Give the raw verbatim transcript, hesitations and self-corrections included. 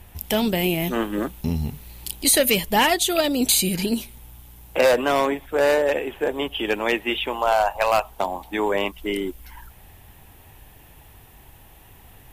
Também é. Uhum. Uhum. Isso é verdade ou é mentira, hein? É, não, isso é, isso é mentira. Não existe uma relação, viu, entre